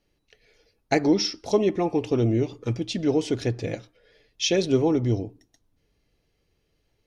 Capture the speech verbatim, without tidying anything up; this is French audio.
À gauche, premier plan contre le mur, un petit bureau secrétaire, chaise devant le bureau.